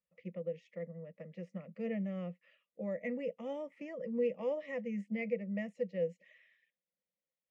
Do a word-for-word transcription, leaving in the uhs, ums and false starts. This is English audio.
people that are struggling with, "I'm just not good enough," or and we all feel and we all have these negative messages